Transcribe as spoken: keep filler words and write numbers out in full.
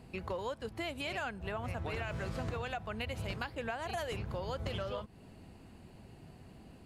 El cogote, ¿ustedes vieron? Le vamos a pedir a la producción que vuelva a poner esa imagen. Lo agarra del cogote, lo domina.